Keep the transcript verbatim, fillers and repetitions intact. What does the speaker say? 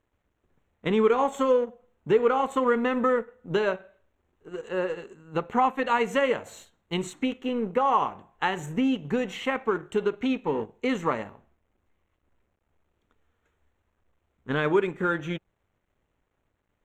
And he would also, they would also remember the, uh, the prophet Isaiah in speaking God as the good shepherd to the people, Israel. And I would encourage you